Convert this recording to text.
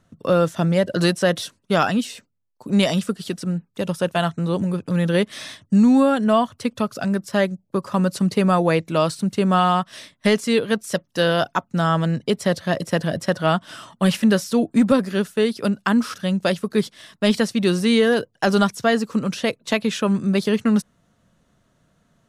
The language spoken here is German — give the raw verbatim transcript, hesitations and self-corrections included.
äh, vermehrt, also jetzt seit, ja eigentlich, nee, eigentlich wirklich jetzt im, ja doch seit Weihnachten so um, um den Dreh, nur noch TikToks angezeigt bekomme zum Thema Weight Loss, zum Thema healthy Rezepte, Abnahmen et cetera et cetera et cetera. Und ich finde das so übergriffig und anstrengend, weil ich wirklich, wenn ich das Video sehe, also nach zwei Sekunden check, check ich schon, in welche Richtung das